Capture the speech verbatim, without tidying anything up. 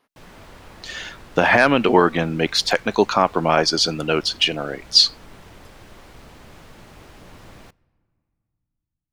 The Hammond organ makes technical compromises in the notes it generates.